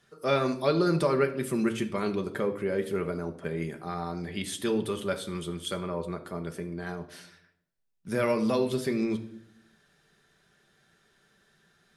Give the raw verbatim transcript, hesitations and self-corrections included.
Um, I learned directly from Richard Bandler, the co-creator of N L P, and he still does lessons and seminars and that kind of thing now. There are loads of things